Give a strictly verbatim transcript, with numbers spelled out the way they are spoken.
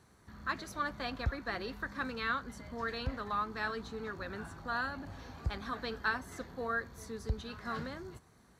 I just want to thank everybody for coming out and supporting the Long Valley Junior Women's Club and helping us support Susan G. Komins.